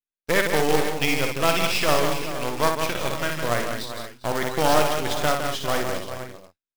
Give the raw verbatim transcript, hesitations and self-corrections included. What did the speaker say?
Therefore, neither bloody show nor rupture of membranes are required to establish labour.